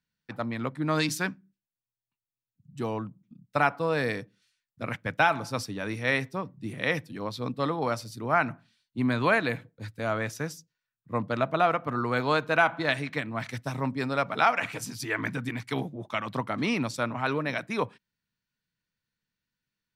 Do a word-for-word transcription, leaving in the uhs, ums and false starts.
que también lo que uno dice, yo trato de, de respetarlo. O sea, si ya dije esto, dije esto. Yo voy a ser odontólogo, voy a ser cirujano. Y me duele este, a veces romper la palabra, pero luego de terapia es que no es que estás rompiendo la palabra, es que sencillamente tienes que buscar otro camino. O sea, no es algo negativo.